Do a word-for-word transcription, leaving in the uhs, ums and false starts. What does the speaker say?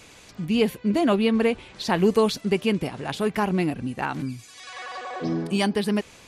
diez de noviembre. Saludos de quien te habla. Soy Carmen Hermida. Y antes de